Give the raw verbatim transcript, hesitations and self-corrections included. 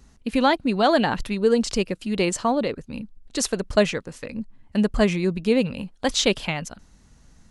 If you like me well enough to be willing to take a few days holiday with me, just for the pleasure of the thing, and the pleasure you'll be giving me, let's shake hands on it.